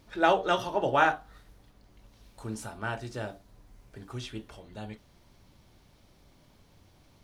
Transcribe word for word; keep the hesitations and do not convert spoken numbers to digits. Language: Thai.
แล้วแล้วเขาก็บอกว่าคุณสามารถที่จะเป็นคู่ชีวิตผมได้ไหม